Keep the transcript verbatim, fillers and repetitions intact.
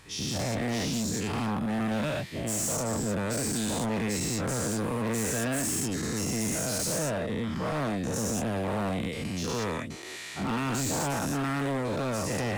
Join.